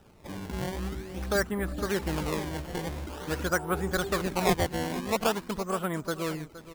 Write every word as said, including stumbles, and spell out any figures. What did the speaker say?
to jakim jest człowiekiem, no bo jak się tak bezinteresownie pomaga, to naprawdę jestem pod wrażeniem tego i